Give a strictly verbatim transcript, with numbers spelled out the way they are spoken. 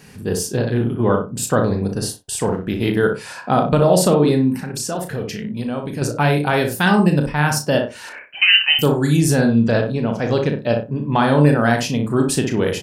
this, uh, who are struggling with this sort of behavior, uh, but also in kind of self-coaching, you know, because I, I have found in the past that the reason that, you know, if I look at, at my own interaction in group situations,